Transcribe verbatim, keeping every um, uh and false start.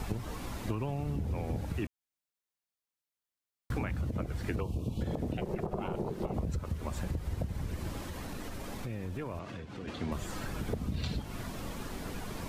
ドローンのいっぷんまえ買ったんですけど、最近はあの使ってません。えー、では、えーと、行きます。